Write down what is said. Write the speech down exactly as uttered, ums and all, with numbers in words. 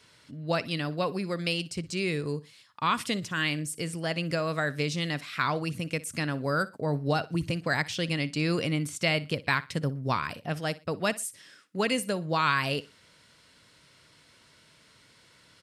what, you know, what we were made to do oftentimes is letting go of our vision of how we think it's going to work or what we think we're actually going to do, and instead get back to the why of like, but what's, what is the why